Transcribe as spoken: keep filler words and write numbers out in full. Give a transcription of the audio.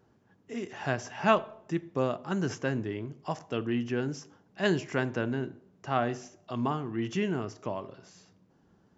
It has helped deeper understanding of the regions and strengthened ties among regional scholars